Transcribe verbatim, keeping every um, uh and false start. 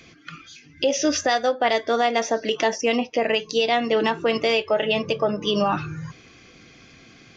Es usado para todas las aplicaciones que requieran de una fuente de corriente continua.